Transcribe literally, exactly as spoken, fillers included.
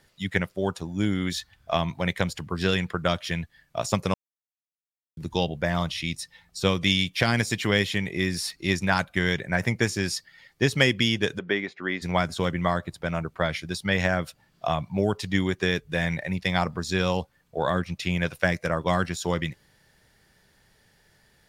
you can afford to lose um, when it comes to Brazilian production, uh, something the global balance sheets. So the China situation is is not good. And I think this is this may be the, the biggest reason why the soybean market's been under pressure. This may have um, more to do with it than anything out of Brazil or Argentina, the fact that our largest soybean